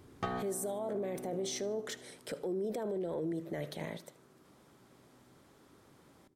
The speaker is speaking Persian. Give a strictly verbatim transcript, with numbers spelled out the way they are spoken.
هزار مرتبه شکر که امیدم و ناامید نکرد.